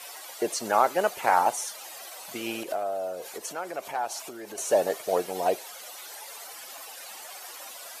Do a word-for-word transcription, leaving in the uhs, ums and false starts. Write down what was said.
it's not going to pass the, uh, it's not going to pass through the Senate more than likely.